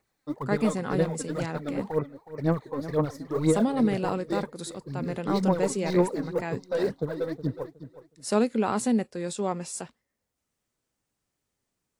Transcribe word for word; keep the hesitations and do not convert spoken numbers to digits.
kaiken sen ajamisen jälkeen. Samalla meillä oli tarkoitus ottaa meidän auton vesijärjestelmä käyttöön. Se oli kyllä asennettu jo Suomessa,